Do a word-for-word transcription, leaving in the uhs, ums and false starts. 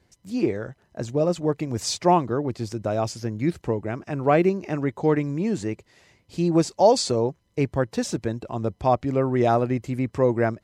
year, as well as working with Stronger, which is the diocesan youth program, and writing and recording music, he was also a participant on the popular reality T V program